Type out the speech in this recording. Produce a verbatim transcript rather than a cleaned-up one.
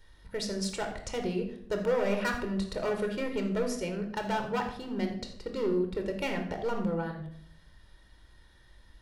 Jefferson struck Teddy. The boy happened to overhear him boasting about what he meant to do to the camp at Lumber Run.